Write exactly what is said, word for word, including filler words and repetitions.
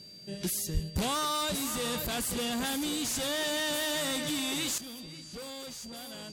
پاییز فصل همیشه گیشون دشمنن